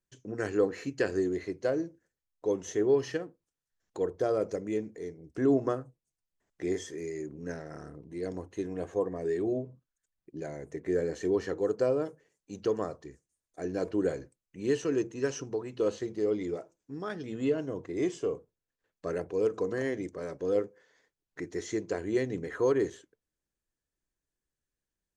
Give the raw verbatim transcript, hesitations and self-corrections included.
unas lonjitas de vegetal con cebolla, cortada también en pluma, que es eh, una, digamos, tiene una forma de U, la, te queda la cebolla cortada, y tomate, al natural. Y eso le tirás un poquito de aceite de oliva, más liviano que eso, para poder comer y para poder que te sientas bien y mejores.